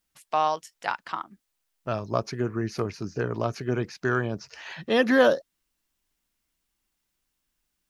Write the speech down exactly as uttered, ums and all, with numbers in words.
bald dot com. Oh, lots of good resources there. Lots of good experience. Andrea,